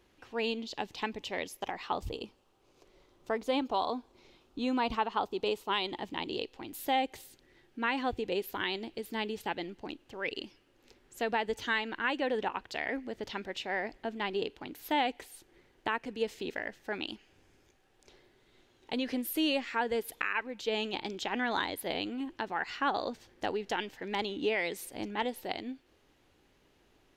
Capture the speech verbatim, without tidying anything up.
range of temperatures that are healthy. For example, you might have a healthy baseline of ninety-eight point six. My healthy baseline is ninety-seven point three. So by the time I go to the doctor with a temperature of ninety-eight point six, that could be a fever for me. And you can see how this averaging and generalizing of our health that we've done for many years in medicine